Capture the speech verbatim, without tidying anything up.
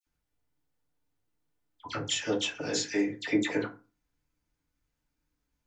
अच्छा अच्छा, ऐसे ही, ठीक है।